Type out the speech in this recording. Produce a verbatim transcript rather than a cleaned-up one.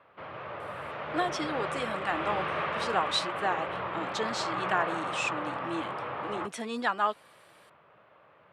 那其实我自己很感动，就是老师在呃真实意大利书里面，你你曾经讲到